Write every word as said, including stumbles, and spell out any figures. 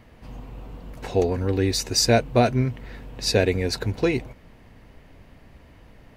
Pull and release the set button. Setting is complete.